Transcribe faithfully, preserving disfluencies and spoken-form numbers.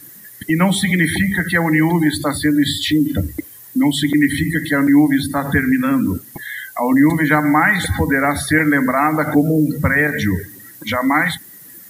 E não significa que a Uniuv está sendo extinta, não significa que a Uniuv está terminando. A Uniuv jamais poderá ser lembrada como um prédio, jamais